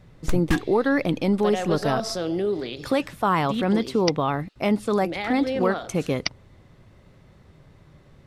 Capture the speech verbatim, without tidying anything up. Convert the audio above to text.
Using the order and invoice lookup. Newly, Click File from the toolbar and select Print Work Ticket.